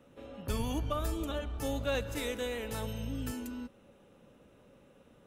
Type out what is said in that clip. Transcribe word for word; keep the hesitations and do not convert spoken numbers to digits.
ധൂപങ്ങൾ പുകച്ചിടണം